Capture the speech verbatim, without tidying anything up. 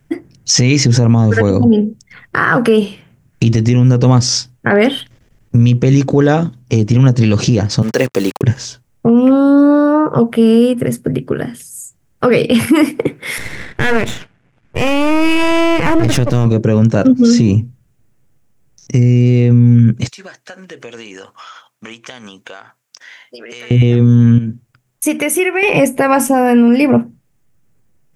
Sí, se usa armas de Pero aquí fuego. también. Ah, ok. Y te tiro un dato más. A ver. Mi película eh, tiene una trilogía, son tres películas. Oh, ok, tres películas. Ok. A ver. Eh, ah, no Eh, te- Yo tengo que preguntar, Ujú. sí. Em, estoy bastante perdido. Británica. Em, Si te sirve, está basada en un libro.